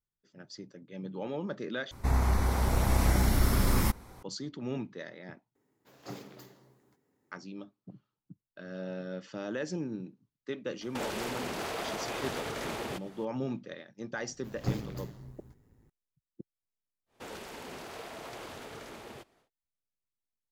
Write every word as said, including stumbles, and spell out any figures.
في نفسيتك جامد، وعمومًا ما تقلقش بسيط وممتع يعني. عزيمة، آآ فلازم تبدأ gym عمومًا عشان صحتك، الموضوع ممتع يعني. أنت عايز تبدأ إمتى طب؟